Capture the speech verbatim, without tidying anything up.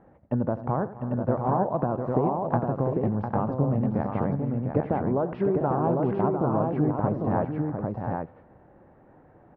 And the best part, and they're all about safe, ethical, and responsible manufacturing. Get that luxury vibe without the luxury price tag.